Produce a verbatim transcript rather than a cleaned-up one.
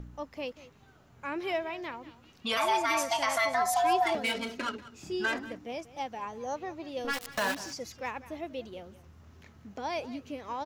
Okay, I'm here right now. Yes, I will do set up She is the best ever. I love her videos. You should subscribe to her videos. But you can also